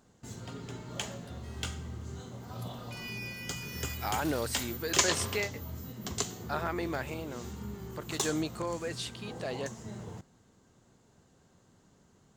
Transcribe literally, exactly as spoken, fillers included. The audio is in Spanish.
Ah, no, sí, pues, pues que, ajá, me imagino. Porque yo en mi co es chiquita, ella